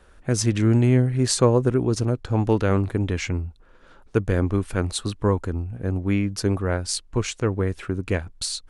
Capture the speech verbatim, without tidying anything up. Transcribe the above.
As he drew near, he saw that it was in a tumble-down condition. The bamboo fence was broken, and weeds and grass pushed their way through the gaps.